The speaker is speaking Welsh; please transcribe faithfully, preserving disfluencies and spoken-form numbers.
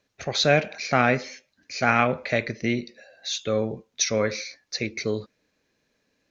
Prosser, llaeth, llaw, cegddu, stow, troell, teitl.